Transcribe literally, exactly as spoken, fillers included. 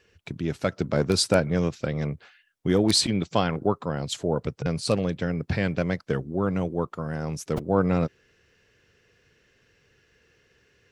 could be affected by this, that, and the other thing. And we always seem to find workarounds for it. But then suddenly during the pandemic, there were no workarounds. There were none of